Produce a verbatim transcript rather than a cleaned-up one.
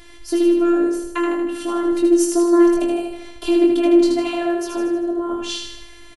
So you rose and, flying through the starlight air, came again to the heron's home in the marsh.